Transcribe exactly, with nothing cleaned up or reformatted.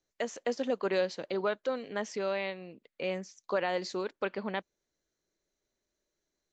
Es, esto es lo curioso. El webtoon nació en, en Corea del Sur porque es una